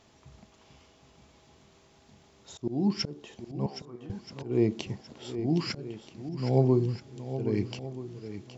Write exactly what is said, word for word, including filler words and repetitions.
слушать новые треки слушать новые треки